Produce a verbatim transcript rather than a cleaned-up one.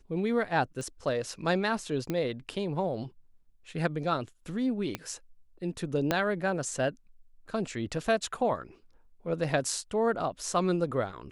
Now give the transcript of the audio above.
When we were at this place, my master's maid came home. She had been gone three weeks into the Narragansett country to fetch corn, where they had stored up some in the ground.